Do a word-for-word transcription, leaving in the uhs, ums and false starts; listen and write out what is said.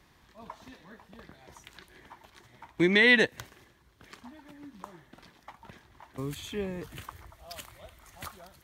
Oh shit, we're here, guys. We made it. Oh shit.